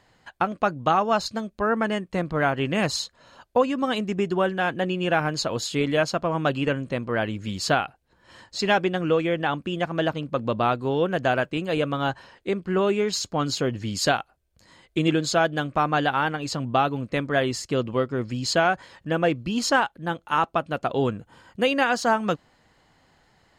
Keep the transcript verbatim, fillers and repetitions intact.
ang pagbawas ng permanent temporariness o yung mga individual na naninirahan sa Australia sa pamamagitan ng temporary visa. Sinabi ng lawyer na ang pinakamalaking pagbabago na darating ay ang mga employer-sponsored visa. Inilunsad ng pamahalaan ang isang bagong temporary skilled worker visa na may bisa ng apat na taon na inaasahang mag